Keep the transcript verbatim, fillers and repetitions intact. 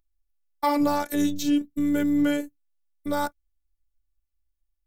A na-eji mmemme na